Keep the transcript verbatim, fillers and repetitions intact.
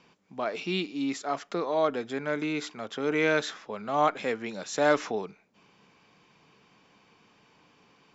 but he is after all the journalist notorious for not having a cell phone